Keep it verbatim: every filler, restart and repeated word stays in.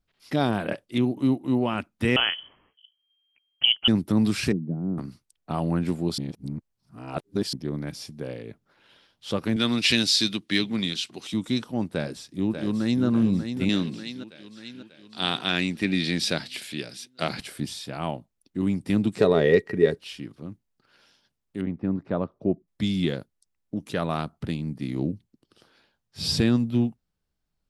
Cara, eu, eu, eu até tentando chegar aonde você ah, deu nessa ideia. Só que eu ainda não tinha sido pego nisso, porque o que, que acontece? Eu, eu ainda não entendo a, a inteligência artificial. Eu entendo que ela é criativa, eu entendo que ela copia o que ela aprendeu, sendo